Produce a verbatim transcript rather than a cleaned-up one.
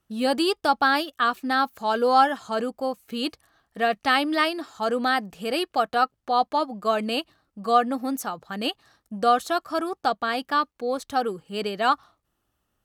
यदि तपाईँ आफ्ना फलोअरहरूको फिड र टाइमलाइनहरूमा धेरै पटक पपअप गर्ने गर्नुहुन्छ भने दर्शकहरू तपाईँका पोस्टहरू हेरेर